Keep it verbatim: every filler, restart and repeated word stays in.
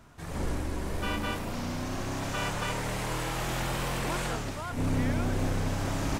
What the fuck, dude?